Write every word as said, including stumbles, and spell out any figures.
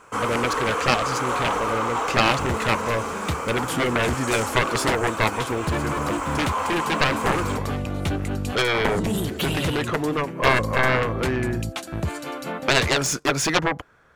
hvordan man skal være klar til sådan en kamp, og hvordan man klarer sådan en kamp, og hvad det betyder med alle de der folk, der sidder rundt om og sådan noget. Det, det, det er bare en fordel. Øh, det, det kan man ikke komme udenom, og, og øh, jeg, er, jeg er da sikker på,